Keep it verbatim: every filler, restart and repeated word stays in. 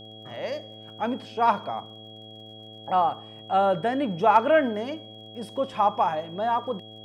है अमित शाह का। दैनिक जागरण ने इसको छापा है, मैं आपको